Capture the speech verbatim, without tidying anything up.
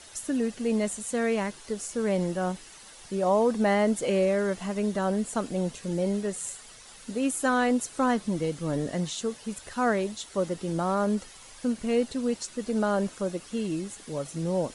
absolutely necessary act of surrender, the old man's air of having done something tremendous. These signs frightened Edwin and shook his courage, for the demand, compared to which the demand for the keys was naught.